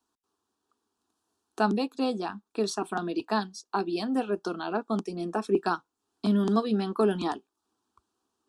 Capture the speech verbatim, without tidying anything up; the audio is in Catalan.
També creia que els afroamericans havien de retornar al continent africà, en un moviment colonial.